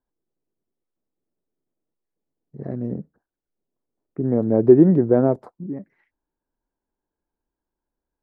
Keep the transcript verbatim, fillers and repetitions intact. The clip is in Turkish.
Yani bilmiyorum ya. Dediğim gibi ben artık